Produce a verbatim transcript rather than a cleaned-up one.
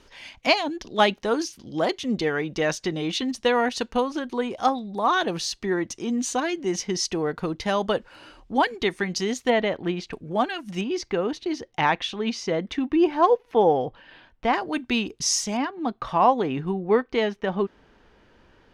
And like those legendary destinations, there are supposedly a lot of spirits inside this historic hotel, but one difference is that at least one of these ghosts is actually said to be helpful. That would be Sam McCauley, who worked as the hotel